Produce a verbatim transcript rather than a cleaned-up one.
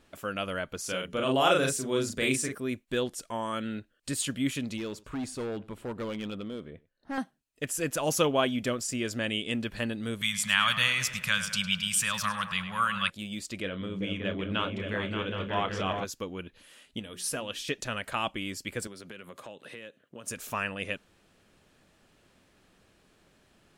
for another episode. But a lot of this was basically built on distribution deals pre-sold before going into the movie. Huh. It's it's also why you don't see as many independent movies nowadays, because D V D sales aren't what they were, and like you used to get a movie that would not do very good at the box office, but would, you know, sell a shit ton of copies because it was a bit of a cult hit once it finally hit.